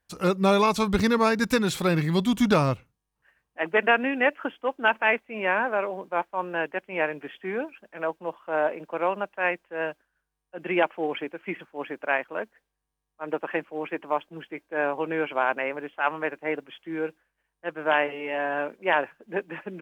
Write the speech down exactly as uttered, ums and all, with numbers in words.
Uh, nou, laten we beginnen bij de tennisvereniging. Wat doet u daar? Ik ben daar nu net gestopt na vijftien jaar, waar, waarvan uh, dertien jaar in het bestuur. En ook nog uh, in coronatijd uh, drie jaar voorzitter, vicevoorzitter eigenlijk. Maar omdat er geen voorzitter was, moest ik de honneurs waarnemen. Dus samen met het hele bestuur hebben wij uh, ja, de, de,